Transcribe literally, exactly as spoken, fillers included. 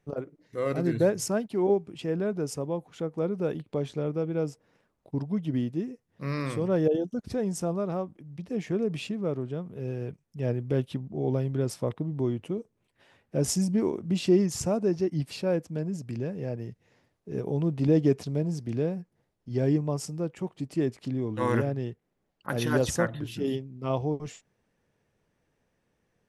Doğru Hani ben diyorsun. sanki o şeyler de sabah kuşakları da ilk başlarda biraz kurgu gibiydi. Hmm. Sonra yayıldıkça insanlar ha bir de şöyle bir şey var hocam. Eee, yani belki bu olayın biraz farklı bir boyutu. Ya siz bir bir şeyi sadece ifşa etmeniz bile yani e, onu dile getirmeniz bile yayılmasında çok ciddi etkili oluyor. Doğru. Yani yani Açığa yasak bir çıkartıyorsunuz. şeyin nahoş